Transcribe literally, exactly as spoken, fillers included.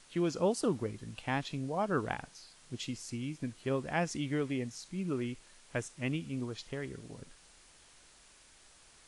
He was also great in catching water rats, which he seized and killed as eagerly and speedily as any English terrier would.